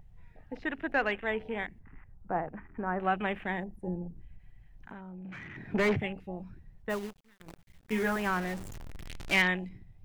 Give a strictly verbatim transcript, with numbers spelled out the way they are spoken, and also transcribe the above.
I should have put that like right here. But no, I love my friends and um, very thankful that we can be really honest and